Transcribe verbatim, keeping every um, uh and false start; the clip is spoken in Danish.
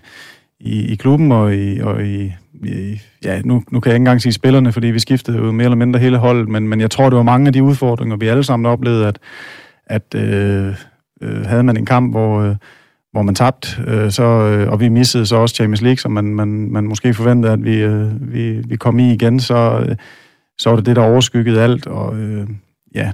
i, i klubben og i, og i, i ja, nu, nu kan jeg ikke engang sige spillerne, fordi vi skiftede jo mere eller mindre hele holdet, men, men jeg tror, det var mange af de udfordringer, vi alle sammen oplevede, at, at øh, øh, havde man en kamp, hvor, øh, hvor man tabte, øh, så, øh, og vi missede så også Champions League, som man, man, man måske forventede, at vi, øh, vi, vi kom i igen, så, øh, så var det det, der overskyggede alt, og øh, ja,